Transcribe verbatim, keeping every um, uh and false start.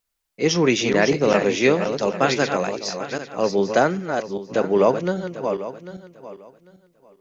És originari de la regió del Pas de Calais, al voltant de Boulogne.